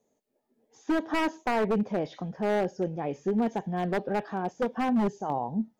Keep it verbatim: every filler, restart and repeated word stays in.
เสื้อผ้าสไตล์วินเทจของเธอส่วนใหญ่ซื้อมาจากงานลดราคาเสื้อผ้ามือสอง